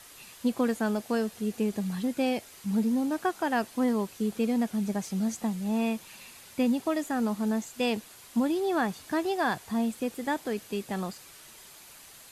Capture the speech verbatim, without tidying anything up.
ニコルさんの声を聞いていると、まるで森の中から声を聞いているような感じがしましたね。で、ニコルさんのお話で、森には光が大切だと言っていたの、